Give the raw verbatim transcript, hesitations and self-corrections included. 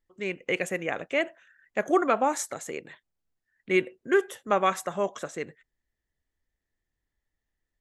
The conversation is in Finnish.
niin, eikä sen jälkeen. Ja kun mä vastasin, niin nyt mä vasta hoksasin,